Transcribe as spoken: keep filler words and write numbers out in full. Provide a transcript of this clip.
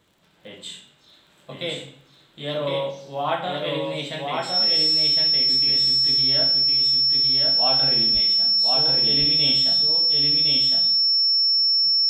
H. Okay. H. Here so water elimination water elimination takes place. Shift here. It is shift here. Water elimination. Water so elimination. So elimination.